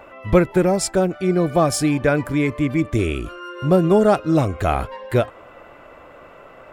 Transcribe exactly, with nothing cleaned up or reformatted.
berteraskan inovasi dan kreativiti, mengorak langkah ke